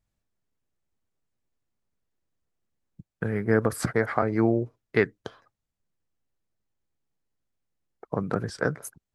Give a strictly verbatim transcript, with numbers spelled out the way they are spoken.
الإجابة الصحيحة يو إد. اتفضل اسأل.